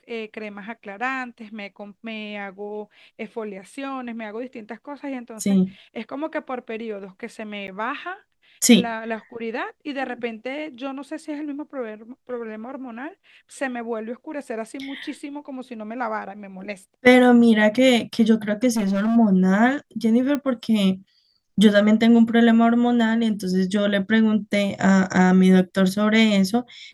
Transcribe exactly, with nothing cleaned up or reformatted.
eh, cremas aclarantes, me, com- me hago exfoliaciones, me hago distintas cosas y entonces Sí, es como que por periodos que se me baja sí, la, la oscuridad y de repente yo no sé si es el mismo proble- problema hormonal, se me vuelve a oscurecer así muchísimo como si no me lavara y me molesta. pero mira que, que yo creo que sí es hormonal, Jennifer, porque yo también tengo un problema hormonal y entonces yo le pregunté a, a mi doctor sobre eso